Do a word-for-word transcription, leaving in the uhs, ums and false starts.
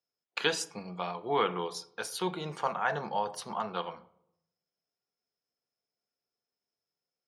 Christen war ruhelos, es zog ihn von einem Ort zum anderen.